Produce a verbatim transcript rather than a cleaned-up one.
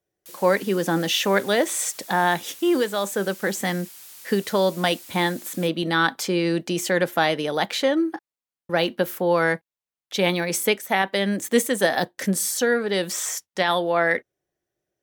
court. He was on the short list. Uh, he was also the person who told Mike Pence maybe not to decertify the election right before January sixth happens. This is a, a conservative stalwart